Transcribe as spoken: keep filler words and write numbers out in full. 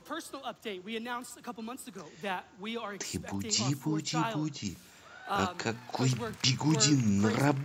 Personal update. We announced a couple months ago that we are expecting our fourth child. А какой бигуди на работе?